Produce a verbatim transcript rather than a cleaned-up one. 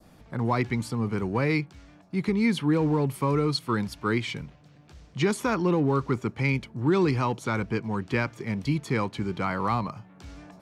and wiping some of it away, you can use real-world photos for inspiration. Just that little work with the paint really helps add a bit more depth and detail to the diorama.